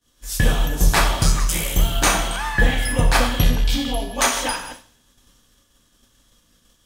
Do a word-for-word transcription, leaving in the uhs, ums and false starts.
Start, start again. Dance floor coming to you on one shot.